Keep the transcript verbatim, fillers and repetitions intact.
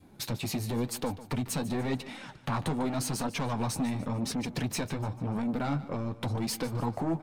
tisícdeväťstotridsaťdeväť. Táto vojna sa začala vlastne, myslím, že tridsiateho novembra toho istého roku.